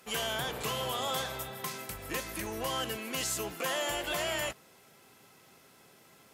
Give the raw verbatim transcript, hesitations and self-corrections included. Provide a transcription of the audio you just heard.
Yeah, go on, if you wanted me so badly.